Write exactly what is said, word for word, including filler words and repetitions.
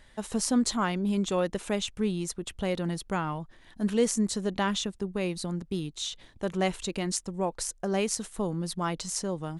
For some time he enjoyed the fresh breeze which played on his brow, and listened to the dash of the waves on the beach, that left against the rocks a lace of foam as white as silver.